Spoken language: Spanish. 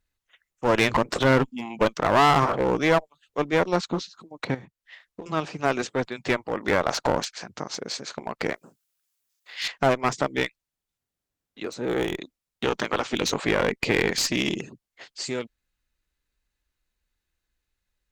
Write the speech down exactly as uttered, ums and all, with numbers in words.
Podría encontrar un buen trabajo, digamos, olvidar las cosas como que uno al final después de un tiempo olvida las cosas, entonces es como que además también yo sé, yo tengo la filosofía de que si, si